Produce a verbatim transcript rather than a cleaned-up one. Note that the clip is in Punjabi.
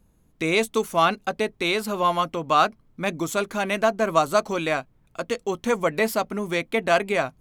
ਤੇਜ਼ ਤੂਫਾਨ ਅਤੇ ਤੇਜ਼ ਹਵਾਵਾਂ ਤੋਂ ਬਾਅਦ, ਮੈਂ ਗੁਸਲਖ਼ਾਨੇ ਦਾ ਦਰਵਾਜ਼ਾ ਖੋਲ੍ਹਿਆ ਅਤੇ ਉੱਥੇ ਵੱਡੇ ਸੱਪ ਨੂੰ ਵੇਖ ਕੇ ਡਰ ਗਿਆ।